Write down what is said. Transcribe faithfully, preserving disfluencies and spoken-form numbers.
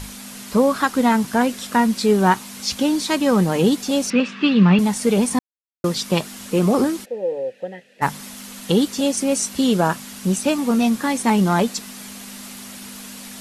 東博覧会期間中は試験車両の エイチエスエスティーゼロさん としてデモ運行を行った。エイチエスエスティー はにせんごねん開催の愛知